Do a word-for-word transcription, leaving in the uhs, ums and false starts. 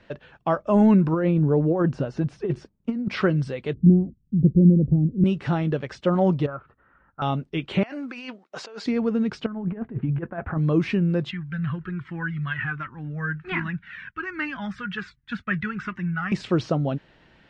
our own brain rewards us. It's it's intrinsic. It's not dependent upon any kind of external gift. Um, it can be associated with an external gift. If you get that promotion that you've been hoping for, you might have that reward yeah. feeling. But it may also just, just by doing something nice for someone,